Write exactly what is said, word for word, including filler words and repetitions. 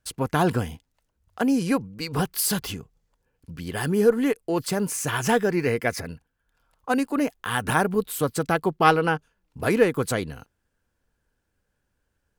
अस्पताल गएँ अनि यो बीभत्स थियो। बिरामीहरूले ओछ्यान साझा गरिरहेका छन् अनि कुनै आधारभूत स्वच्छताको पालना भइरहेको छैन।